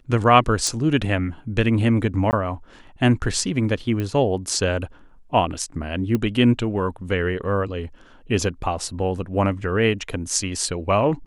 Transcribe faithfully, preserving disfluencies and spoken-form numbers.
The robber saluted him, bidding him good morrow, and perceiving that he was old, said, "Honest man, you begin to work very early. Is it possible that one of your age can see so well?"